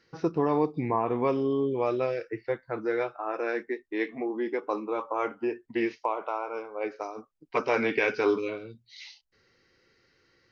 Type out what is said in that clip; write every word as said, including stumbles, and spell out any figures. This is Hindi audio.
से थोड़ा बहुत मार्वल वाला इफेक्ट हर जगह आ रहा है कि एक मूवी के पंद्रह पार्ट, बीस पार्ट आ रहे हैं भाई साहब, पता नहीं क्या चल रहा है।